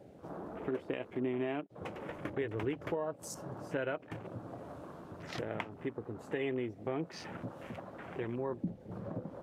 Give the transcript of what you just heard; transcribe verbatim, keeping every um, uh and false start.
First afternoon out. We have the leak cloths set up so people can stay in these bunks. They're more